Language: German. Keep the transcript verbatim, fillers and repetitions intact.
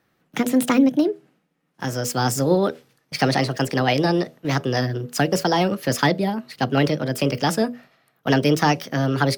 Kannst du uns dahin mitnehmen? Also es war so, ich kann mich eigentlich noch ganz genau erinnern, wir hatten eine Zeugnisverleihung fürs Halbjahr, ich glaube neunte oder zehnte Klasse. Und an dem Tag ähm, habe ich